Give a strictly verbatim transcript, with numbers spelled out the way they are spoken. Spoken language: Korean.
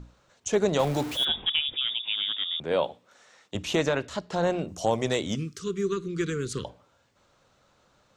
최근 영국 피해자인데요. 이 피해자를 탓하는 범인의 인터뷰가 공개되면서